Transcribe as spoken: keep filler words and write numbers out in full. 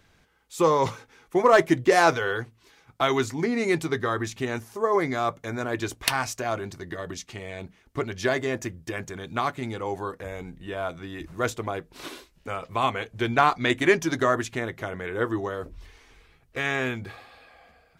So from what I could gather, I was leaning into the garbage can, throwing up, and then I just passed out into the garbage can, putting a gigantic dent in it, knocking it over, and yeah, the rest of my uh, vomit did not make it into the garbage can. It kind of made it everywhere. And